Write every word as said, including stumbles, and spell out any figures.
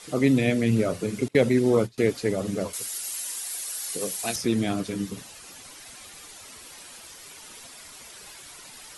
अभी नए में ही आते हैं क्योंकि अभी वो अच्छे अच्छे गाने गाते हैं, तो ऐसे ही में आ जाएंगे।